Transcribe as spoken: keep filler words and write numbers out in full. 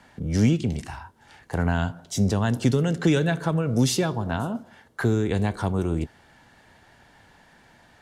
유익입니다. 그러나 진정한 기도는 그 연약함을 무시하거나 그 연약함으로